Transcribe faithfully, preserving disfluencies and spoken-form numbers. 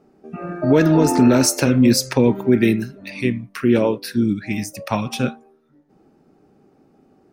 When was the last time you spoke with him prior to his departure?